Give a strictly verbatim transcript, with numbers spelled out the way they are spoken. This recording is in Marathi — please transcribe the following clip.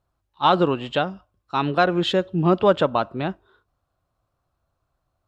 आज रोजीच्या कामगार विषयक महत्त्वाच्या बातम्या